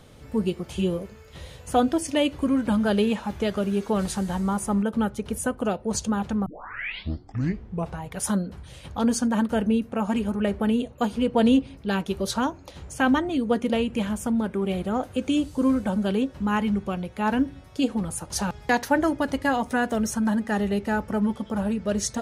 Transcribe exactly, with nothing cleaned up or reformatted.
पुगेको थियो। सन्तोषीलाई क्रूर ढंगले हत्या गरिएको अनुसन्धानमा संलग्न चिकित्सक र पोस्टमार्टम बताएका छन्। अनुसन्धानकर्मी प्रहरीहरूलाई पनि अहिले पनि लागेको छ सामान्य युवतीलाई त्यहाँसम्म डोर्याएर यति क्रूर ढंगले मारिनुपर्ने कारण के हुन सक्छ। काठमाडौँ उपत्यका अपराध अनुसन्धान कार्यालयका प्रमुख प्रहरी वरिष्ठ